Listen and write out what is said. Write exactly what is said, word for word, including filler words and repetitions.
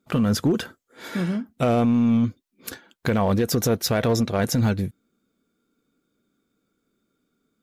und dann ist gut. Mhm. Ähm, genau, und jetzt so seit zweitausenddreizehn halt